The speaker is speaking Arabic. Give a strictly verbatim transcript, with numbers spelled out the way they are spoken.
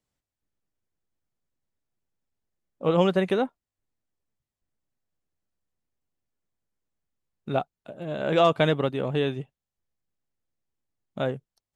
قولهم لي تاني كده. لا اه آه، كان ابره دي، اه هي دي. ايوه.